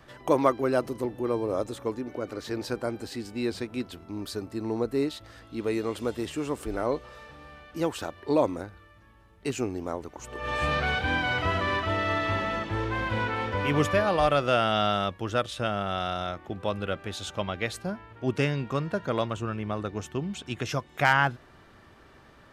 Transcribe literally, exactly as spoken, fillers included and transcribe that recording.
quan va quallar tot el col·laborat. Escolti'm, quatre-cents setanta-sis dies seguits sentint lo mateix i veient els mateixos, al final, ja ho sap, l'home és un animal de costums. I vostè, a l'hora de posar-se a compondre peces com aquesta, ho té en compte que l'home és un animal de costums i que això cada